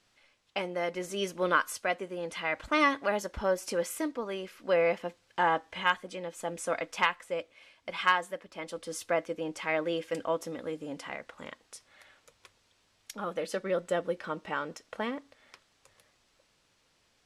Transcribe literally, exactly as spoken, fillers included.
and the disease will not spread through the entire plant, whereas opposed to a simple leaf, where if a, a pathogen of some sort attacks it, it has the potential to spread through the entire leaf and ultimately the entire plant. Oh, there's a real doubly compound plant.